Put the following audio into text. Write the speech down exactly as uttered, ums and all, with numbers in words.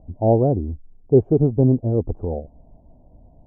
Already, there should have been an air patrol.